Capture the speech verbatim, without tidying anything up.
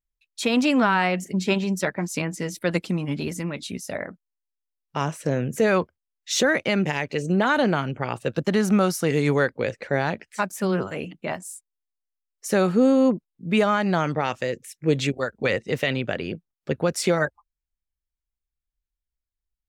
changing lives and changing circumstances for the communities in which you serve. Awesome. So Sure Impact is not a nonprofit, but that is mostly who you work with, correct? Absolutely. Yes. So who beyond nonprofits would you work with, if anybody? Like, what's your